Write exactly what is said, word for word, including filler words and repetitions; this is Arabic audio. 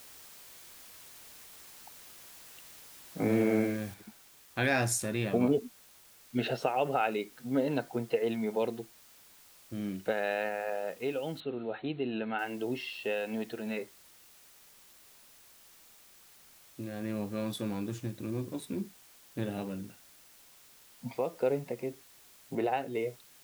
امم آه، حاجة على السريع بقى. ومش هصعبها عليك بما انك كنت علمي برضو. امم فايه العنصر الوحيد اللي ما عندهوش نيوترونات؟ يعني هو في عنصر ما عندوش نيوترونات أصلا؟ ايه الهبل ده؟ فكر انت كده بالعقل يعني.